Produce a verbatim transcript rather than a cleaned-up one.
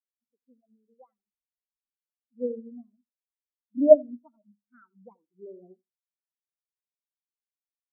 คือมันมีหรือยังรู้ไหมเรื่องนี้กลายเป็นข่าวใหญ่แล้ว